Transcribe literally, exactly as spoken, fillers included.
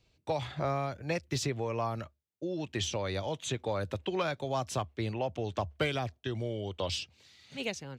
Ko, nettisivuillaan uutisoi ja otsikoi, että tuleeko WhatsAppiin lopulta pelätty muutos. Mikä se on?